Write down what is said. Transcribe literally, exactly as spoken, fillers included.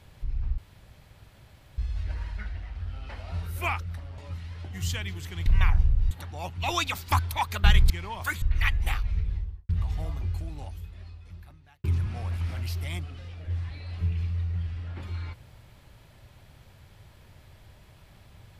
Fuck! You said he was gonna... Now, Mister Ball, lower your fuck talk about it. Get off. First, not now. Go home and cool off. Come back in the morning, you understand?